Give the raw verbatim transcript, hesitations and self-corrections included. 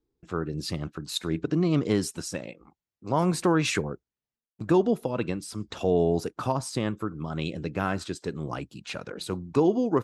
Sanford and Sanford Street, but the name is the same. Long story short, Goebel fought against some tolls. It cost Sanford money, and the guys just didn't like each other. So Goebel